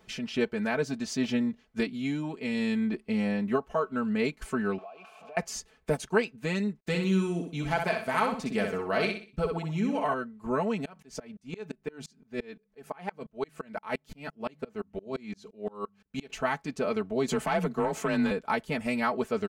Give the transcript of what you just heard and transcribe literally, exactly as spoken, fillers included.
relationship, and that is a decision that you and and your partner make for your life, that's that's great. Then then you you have that vow together, right? But when you are growing up, this idea that there's that if I have a boyfriend, I can't like other boys or be attracted to other boys, or if I have a girlfriend that I can't hang out with other